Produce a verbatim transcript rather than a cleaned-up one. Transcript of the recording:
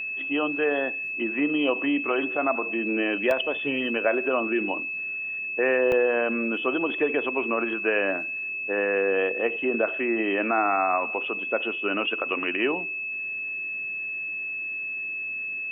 Ισχύονται οι δήμοι οι οποίοι προήλθαν από τη διάσπαση μεγαλύτερων δήμων. Ε, στο Δήμο της Κέρκυρας, όπως γνωρίζετε, ε, έχει ενταχθεί ένα ποσό της τάξης του ενός εκατομμυρίου.